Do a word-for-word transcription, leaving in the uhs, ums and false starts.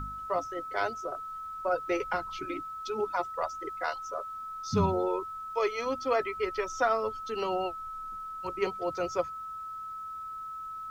prostate cancer, but they actually do have prostate cancer. So mm. for you to educate yourself, to know the importance of